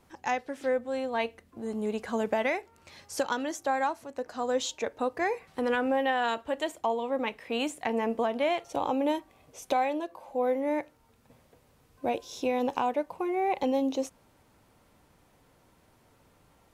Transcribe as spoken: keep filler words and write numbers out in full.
I preferably like the nudie color better. So I'm going to start off with the color Strip Poker, and then I'm going to put this all over my crease and then blend it. So I'm going to start in the corner right here in the outer corner, and then just